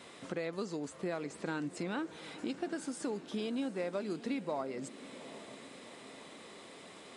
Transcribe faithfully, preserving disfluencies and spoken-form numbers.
prevozu ustajali strancima i kada su se u Kini odevali u tri boje.